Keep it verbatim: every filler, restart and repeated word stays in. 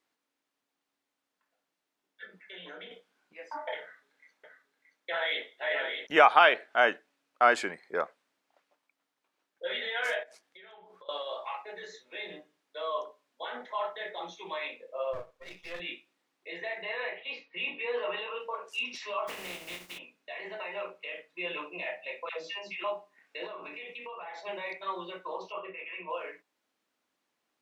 Can you hear me? Yes. Yeah, hi. Hi, Ravi. Yeah, hi. Hi. Hi, Shuni. Yeah. Ravi, you know, uh, after this win, the one thought that comes to mind uh, very clearly is that there are at least three players available for each slot in the Indian team. That is the kind of depth we are looking at. Like, for instance, you know, there's a wicketkeeper batsman right now who's a toast of the cricketing world.